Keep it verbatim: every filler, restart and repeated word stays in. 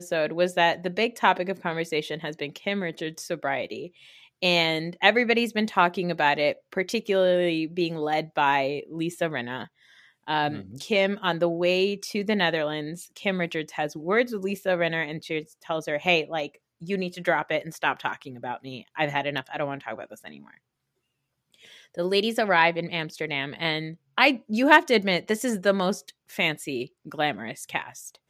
episode was that the big topic of conversation has been Kim Richards' sobriety. And everybody's been talking about it, particularly being led by Lisa Rinna. Um, mm-hmm. Kim, on the way to the Netherlands, Kim Richards has words with Lisa Rinna and she tells her, hey, like, you need to drop it and stop talking about me. I've had enough. I don't want to talk about this anymore. The ladies arrive in Amsterdam, and I, you have to admit, this is the most fancy, glamorous cast.